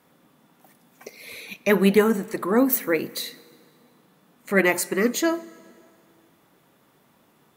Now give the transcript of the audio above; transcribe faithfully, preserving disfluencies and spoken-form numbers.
And we know that the growth rate for an exponential